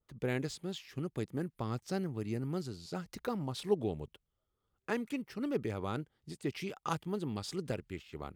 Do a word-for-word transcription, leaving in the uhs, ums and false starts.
تہٕ برانڈس منٛز چھنہٕ پٔتمین پانژن ؤرین منٛز زانٛہہ تہ کانٛہہ مسلہٕ گوٚومت۔ امہ کنۍ چھنہٕ مےٚ بیہوان ز ژےٚ چھُے اتھ منٛز مسلہٕ درپیش یوان۔